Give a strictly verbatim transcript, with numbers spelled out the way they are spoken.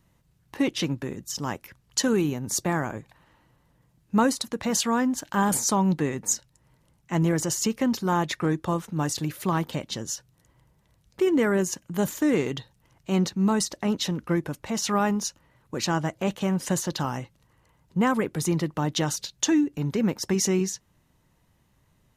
perching birds like tui and sparrow. Most of the passerines are songbirds, and there is a second large group of mostly flycatchers. Then there is the third and most ancient group of passerines, which are the Acanthisidae, now represented by just two endemic species,